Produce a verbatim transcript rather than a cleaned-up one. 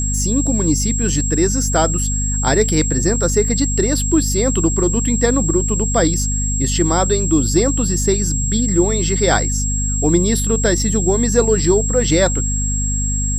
cinco municípios de três estados, área que representa cerca de três por cento do produto interno bruto do país, estimado em duzentos e seis bilhões de reais. O ministro Tarcísio Gomes elogiou o projeto.